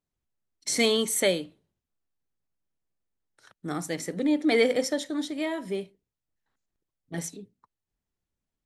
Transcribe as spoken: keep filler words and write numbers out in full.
Sim, sei. Nossa, deve ser bonito, mas esse eu acho que eu não cheguei a ver. Mas sim.